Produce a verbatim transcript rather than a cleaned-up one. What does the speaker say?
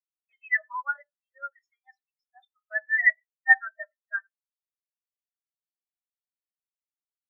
El videojuego ha recibido reseñas mixtas por parte de la crítica norteamericana.